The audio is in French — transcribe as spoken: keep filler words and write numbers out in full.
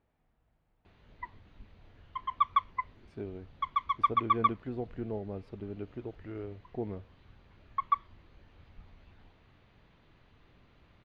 C'est vrai. Et ça devient de plus en plus normal, ça devient de plus en plus euh, commun.